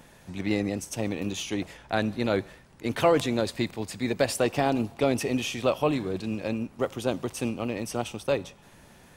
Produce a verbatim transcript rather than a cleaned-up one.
be in the entertainment industry, and you know, encouraging those people to be the best they can and go into industries like Hollywood and, and represent Britain on an international stage.